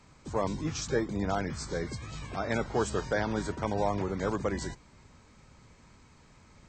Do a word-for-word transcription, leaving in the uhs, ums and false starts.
from each state in the United States, uh, and of course their families have come along with them. Everybody's